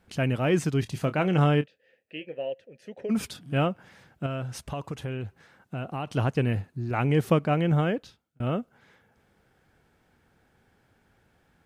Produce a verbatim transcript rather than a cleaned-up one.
kleine Reise durch die Vergangenheit, Gegenwart und Zukunft. Ja, äh, das Parkhotel äh, Adler hat ja eine lange Vergangenheit. Ja.